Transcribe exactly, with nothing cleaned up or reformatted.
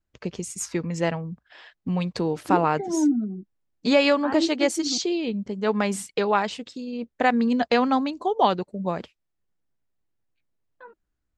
época que esses filmes eram muito falados. Então, E aí eu nunca aí cheguei a tudo bem. assistir, entendeu? Mas eu acho que, pra mim, eu não me incomodo com gore.